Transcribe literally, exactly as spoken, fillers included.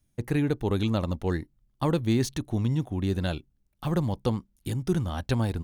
ബേക്കറിയുടെ പുറകിൽ നടന്നപ്പോൾ അവിടെ വേസ്റ്റ് കുമിഞ്ഞുകൂടിയതിനാൽ അവിടെ മൊത്തം എന്തൊരു നാറ്റമായിരുന്നു.